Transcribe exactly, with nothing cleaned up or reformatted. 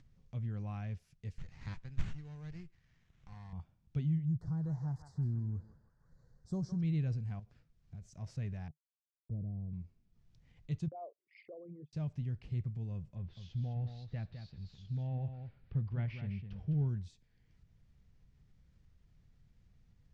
of your life if it happened to you already. Uh, but you, you kind of have to, social media doesn't help. That's, I'll say that. But um, it's about showing yourself that you're capable of, of, of small, small steps, steps and small, small progression, progression towards